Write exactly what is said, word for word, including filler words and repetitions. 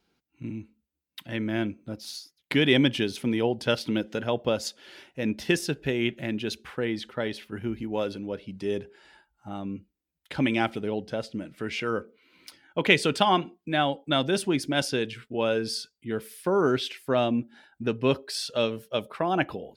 Hmm. Amen. That's good images from the Old Testament that help us anticipate and just praise Christ for who he was and what he did, um, coming after the Old Testament for sure. Okay, so Tom, now now this week's message was your first from the books of, of Chronicles.